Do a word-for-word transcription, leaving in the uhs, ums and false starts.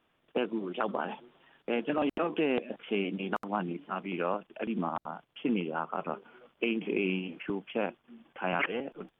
တဲ့ကူရောက်ပါတယ်အဲကျွန်တော်ရောက်တဲ့အချိန်နေတော့ကနေစပြီးတော့အဲ့ဒီမှာဖြစ်နေတာကတော့အိမ်အိမ်ဖြိုဖျက်ထားရတယ်